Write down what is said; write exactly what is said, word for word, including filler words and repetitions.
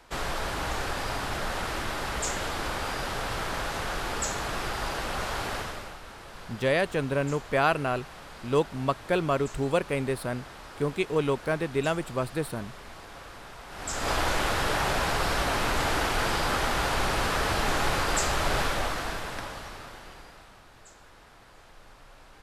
ਜਯਾ ਚੰਦਰਨ ਨੂੰ ਪਿਆਰ ਨਾਲ ਲੋਕ ਮੱਕਲ ਮਾਰੂਥੂਵਰ ਕਹਿੰਦੇ ਸਨ ਕਿਉਂਕਿ ਉਹ ਲੋਕਾਂ ਦੇ ਦਿਲਾਂ ਵਿੱਚ ਵਸਦੇ ਸਨ।